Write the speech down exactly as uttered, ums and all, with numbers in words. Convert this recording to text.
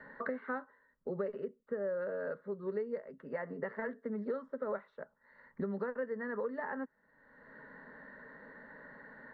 وقحة وبقيت آه، فضولية، يعني دخلت مليون صفة وحشة لمجرد ان انا بقول لا انا